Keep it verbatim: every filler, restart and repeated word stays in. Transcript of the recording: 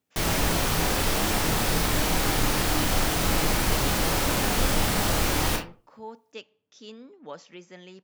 Ko Teck Kin was recently